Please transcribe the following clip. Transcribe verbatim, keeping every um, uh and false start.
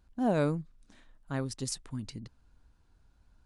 Oh, I was disappointed.